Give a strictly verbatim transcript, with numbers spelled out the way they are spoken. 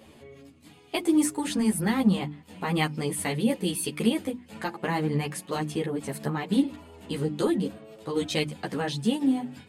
Это не скучные знания, понятные советы и секреты, как правильно эксплуатировать автомобиль и в итоге получать от вождения